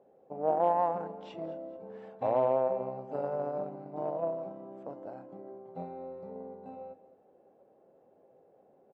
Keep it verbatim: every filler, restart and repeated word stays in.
want you all the more for that.